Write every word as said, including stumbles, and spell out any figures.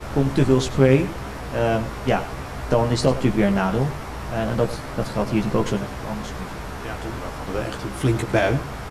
komt te veel spray, uh, ja, dan is dat natuurlijk weer een nadeel. Uh, en dat, dat geldt hier natuurlijk ook zo. Anders. Ja, toen hadden we echt een flinke bui.